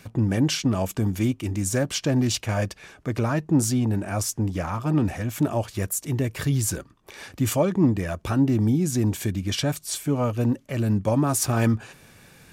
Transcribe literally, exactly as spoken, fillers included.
Menschen auf dem Weg in die Selbstständigkeit, begleiten sie in den ersten Jahren und helfen auch jetzt in der Krise. Die Folgen der Pandemie sind für die Geschäftsführerin Ellen Bommersheim